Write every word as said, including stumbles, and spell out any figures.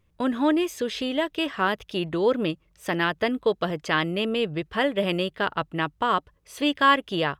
उन्होंने सुशीला के हाथ की डोर में सनातन को पहचानने में विफल रहने का अपना पाप स्वीकार किया।